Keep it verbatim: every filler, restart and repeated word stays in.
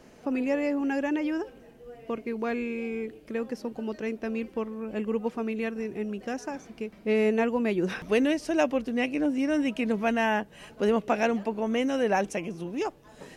Familiar es una gran ayuda, porque igual creo que son como treinta mil por el grupo familiar de, en mi casa, así que eh, en algo me ayuda. Bueno, eso es la oportunidad que nos dieron de que nos van a, podemos pagar un poco menos del alza que subió.